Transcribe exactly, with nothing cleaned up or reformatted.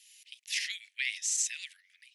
He'd throw away his silver money.